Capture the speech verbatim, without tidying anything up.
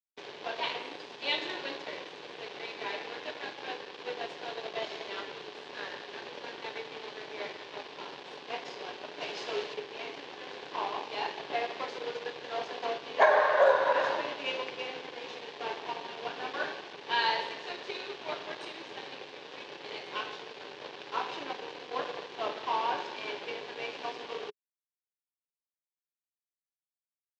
Okay. Andrew Winters is a great guy. He worked with us for a little bit, and now he's uh, representing everything over here at Hilltop. Excellent. Okay, so you give Andrew a call. Yeah. Okay, of course, Elizabeth can also help you. Best way to be able to get information is by calling what number? Uh, six oh two, four four two, seven eight two three, and it's option number four. Option number four, so pause and get information. Also go to